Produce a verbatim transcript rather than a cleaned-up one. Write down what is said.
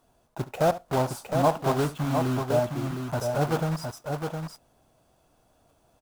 The cap was not originally baggy, as evidence